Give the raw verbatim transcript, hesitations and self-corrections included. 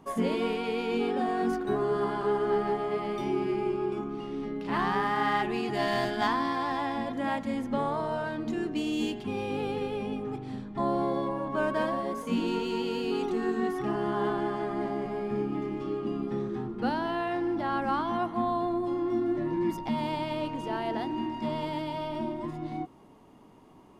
Sailors cry, carry the lad that is born to be king over the sea to sky. Burned are our homes, exile and death.